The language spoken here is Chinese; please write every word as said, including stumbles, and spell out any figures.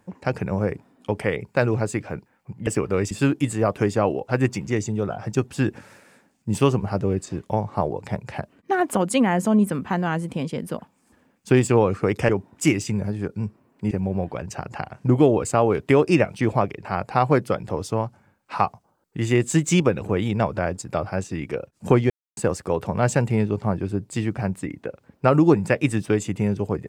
他可能会 OK， 但如果他是一个很也是我都会吃，是不是一直要推销我，他就警戒心就来，他就不是你说什么他都会吃。哦，好，我看看。那他走进来的时候你怎么判断他是天蝎座？所以说我会开始有戒心的，他就觉得嗯，你得默默观察他。如果我稍微丢一两句话给他，他会转头说好，一些基本的回应，那我大概知道他是一个会愿意 sales 沟通。那像天蝎座通常就是继续看自己的，然后如果你再一直追，其实天蝎座会有点